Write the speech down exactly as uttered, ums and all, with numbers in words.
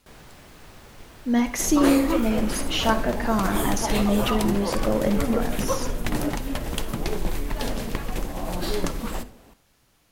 Maxine names Chaka Khan as her major musical influence.